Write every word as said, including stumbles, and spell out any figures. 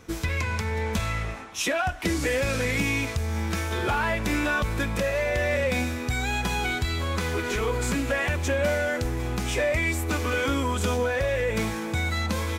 Chuck and Billy lighten up the day with jokes and banter, chase the blues away.